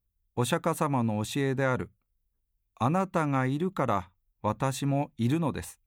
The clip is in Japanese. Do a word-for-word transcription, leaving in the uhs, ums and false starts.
お釈迦様の教えである、あなたがいるから私もいるのです。